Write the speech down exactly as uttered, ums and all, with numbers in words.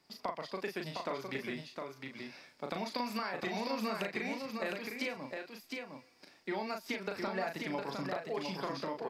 Папа, что ты сегодня читал из Библии? читал из Библии? Потому что он знает, ему нужно закрыть эту стену. эту стену. И он нас всех вдохновляет этим вопросом. Это очень хороший вопрос.